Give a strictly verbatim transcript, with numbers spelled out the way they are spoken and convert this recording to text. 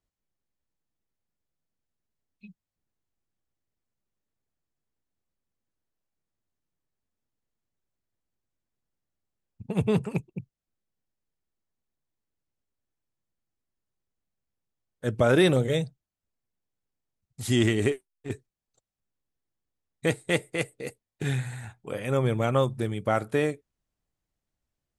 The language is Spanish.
¿El padrino qué? Yeah. Bueno, mi hermano, de mi parte,